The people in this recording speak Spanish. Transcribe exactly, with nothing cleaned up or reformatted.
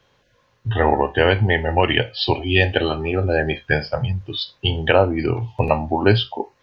Revoloteaba en mi memoria, surgía entre la niebla de mis pensamientos, ingrávido, funambulesco